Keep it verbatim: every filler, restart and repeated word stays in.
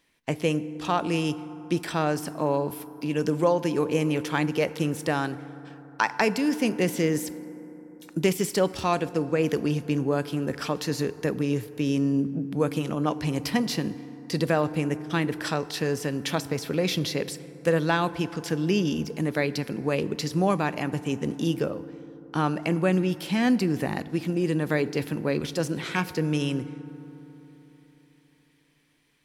I think partly because of, you know, the role that you're in, you're trying to get things done. I, I do think this is this is still part of the way that we have been working, the cultures that we've been working in, or not paying attention to developing the kind of cultures and trust-based relationships that allow people to lead in a very different way, which is more about empathy than ego. Um, and when we can do that, we can lead in a very different way, which doesn't have to mean